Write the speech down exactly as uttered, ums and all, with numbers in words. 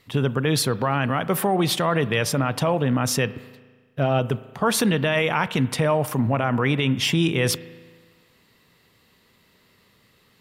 to the producer, Brian, right before we started this, and I told him, I said, uh, the person today, I can tell from what I'm reading, she is